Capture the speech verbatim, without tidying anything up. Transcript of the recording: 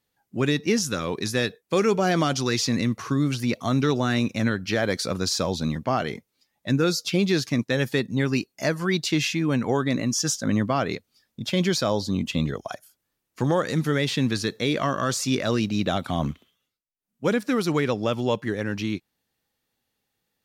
What it is, though, is that photobiomodulation improves the underlying energetics of the cells in your body. And those changes can benefit nearly every tissue and organ and system in your body. You change your cells and you change your life. For more information, visit A R R C L E D dot com. What if there was a way to level up your energy